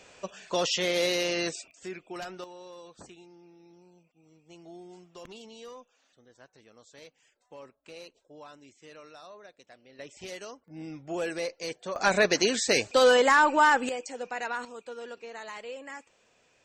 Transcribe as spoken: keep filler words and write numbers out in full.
coches circulando sin ningún dominio. Es un desastre. Yo no sé por qué cuando hicieron la obra, que también la hicieron, vuelve esto a repetirse. Todo el agua había echado para abajo todo lo que era la arena.